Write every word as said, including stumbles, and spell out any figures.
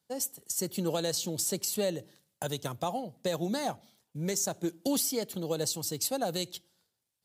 L'inceste, c'est une relation sexuelle avec un parent, père ou mère, mais ça peut aussi être une relation sexuelle avec